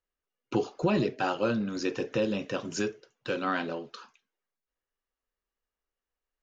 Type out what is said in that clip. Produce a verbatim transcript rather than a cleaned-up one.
Pourquoi les paroles nous étaient-elles interdites de l'un à l'autre?